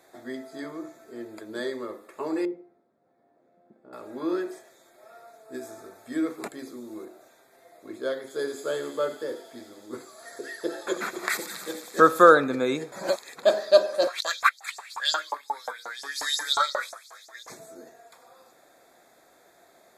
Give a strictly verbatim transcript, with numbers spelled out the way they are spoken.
greet you in the name of Tony uh, Woods. This is a beautiful piece of wood. Wish I could say the same about that piece of wood. Referring to me.